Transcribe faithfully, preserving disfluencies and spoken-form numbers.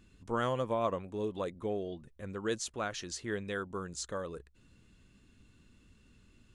Brown of autumn glowed like gold, and the red splashes here and there burned scarlet.